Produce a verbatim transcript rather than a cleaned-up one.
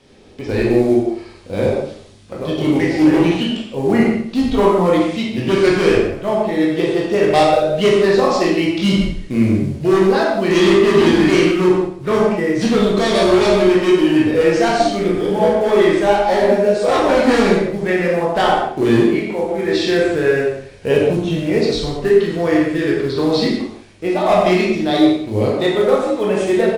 Ça y est, vous... Titre honorifique. Oui, titre honorifique. Le bienfaiteur. Donc, le bienfaiteur, bah, bienfaisant, c'est l'équipe. Bonheur, vous les donc, si vous avez un ça sur le moment où il y a un gouvernemental, y compris les chefs coutumiers, ce sont eux qui vont élever le président aussi. Et ça va mériter. Les présidents, si on est célèbre,